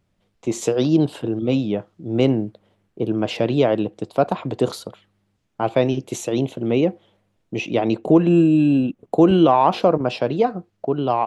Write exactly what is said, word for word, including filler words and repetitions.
تسعين في المية من المشاريع اللي بتتفتح بتخسر. عارفة يعني ايه تسعين في المية؟ مش يعني كل كل عشر مشاريع، كل ع...